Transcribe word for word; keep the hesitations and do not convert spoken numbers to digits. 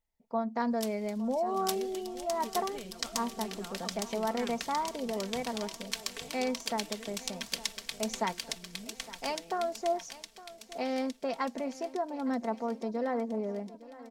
contando desde O sea, muy atrás fíjate, hecho, hasta el futuro. O sea, se va a ajá, regresar y devolver algo así. Exacto, el presente. Exacto. Entonces, este, al principio a mí no me atrapó porque yo la dejé de ver.